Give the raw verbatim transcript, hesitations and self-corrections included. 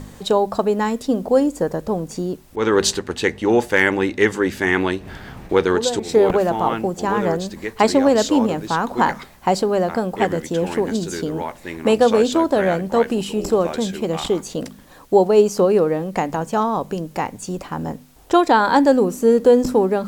就 COVID 十九 规则的动机， Whether it's to protect your family, every family, whether it's to 是为了保护家人，还是为了避免罚款，还是为了更快地结束疫情，每个维州的人都必须做正确的事情。我为所有人感到骄傲并感激他们。州长安德鲁斯敦促任何